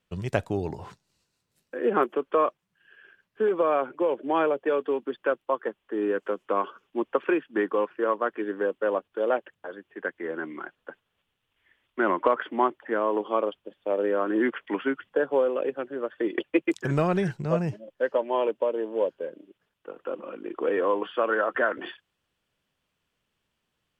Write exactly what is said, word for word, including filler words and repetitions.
No, mitä kuuluu? Ihan tota, hyvää. Golfmailat joutuu pistää pakettiin, ja tota, mutta frisbee-golfia on väkisin vielä pelattu ja lätkää sit sitäkin enemmän. Että meillä on kaksi matsia ollut harrastesarjaa, niin yksi plus yksi tehoilla ihan hyvä fiili. No niin, no niin. Eka maali parin vuoteen, niin, tota, noin, niin kuin ei ollut sarjaa käynnissä.